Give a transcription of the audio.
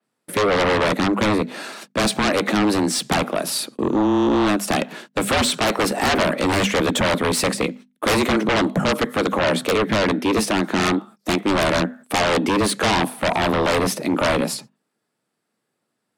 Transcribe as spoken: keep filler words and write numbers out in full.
favorite letter, like I'm crazy. Best part, it comes in spikeless. Ooh, that's tight. The first spikeless ever in the history of the Toro three sixty. Crazy comfortable and perfect for the course. Get your pair at adidas dot com. Thank me later. Follow Adidas Golf for all the latest and greatest.